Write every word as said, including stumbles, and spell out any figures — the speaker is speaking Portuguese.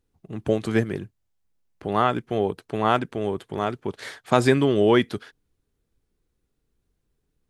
Um ponto vermelho. Pra um lado e para um outro, pra um lado e para um outro, pra um lado e para outro. Fazendo um oito.